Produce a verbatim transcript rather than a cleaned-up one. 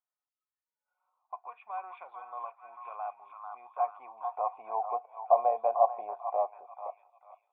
A kocsmáros azonnal a pultja lábult, miután kihúzta a fiókot, amelyben a pénzt tartotta.